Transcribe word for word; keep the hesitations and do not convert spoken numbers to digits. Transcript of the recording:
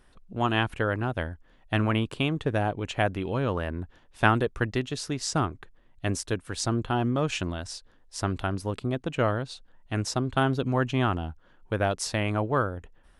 one after another, and when he came to that which had the oil in, found it prodigiously sunk, and stood for some time motionless, sometimes looking at the jars, and sometimes at Morgiana, without saying a word,